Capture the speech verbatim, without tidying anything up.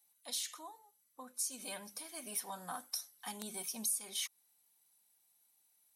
Acku ur ttidirent ara di twennaḍt, anida timsal cwi.